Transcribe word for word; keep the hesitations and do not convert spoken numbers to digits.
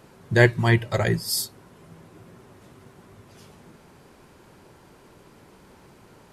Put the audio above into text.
that might arise.